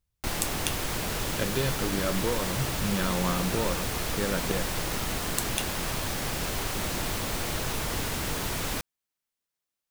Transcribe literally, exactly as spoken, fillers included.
Adek ewi aboro nyaa wang aboro kelo adek.